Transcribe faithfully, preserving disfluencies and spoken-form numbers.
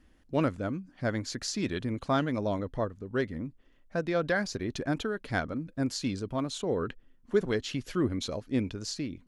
One of them, having succeeded in climbing along a part of the rigging, had the audacity to enter a cabin and seize upon a sword, with which he threw himself into the sea.